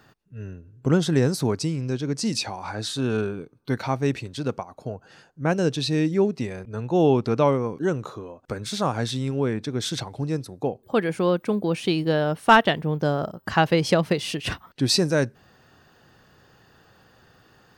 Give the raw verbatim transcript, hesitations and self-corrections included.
嗯，不论是连锁经营的这个技巧，还是对咖啡品质的把控， Manner 的这些优点能够得到认可，本质上还是因为这个市场空间足够，或者说中国是一个发展中的咖啡消费市场。就现在